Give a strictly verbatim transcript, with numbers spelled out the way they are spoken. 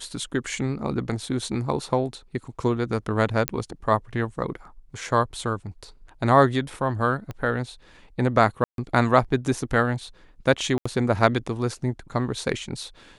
description of the Bensusan household, he concluded that the redhead was the property of Rhoda, the sharp servant, and argued from her appearance in the background and rapid disappearance that she was in the habit of listening to conversations